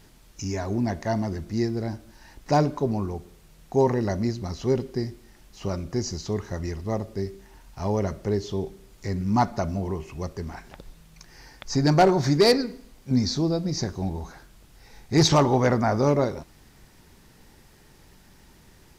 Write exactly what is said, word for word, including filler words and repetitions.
y a una cama de piedra, tal como lo corre la misma suerte su antecesor Javier Duarte, ahora preso en Matamoros, Guatemala. Sin embargo, Fidel ni suda ni se acongoja. Eso al gobernador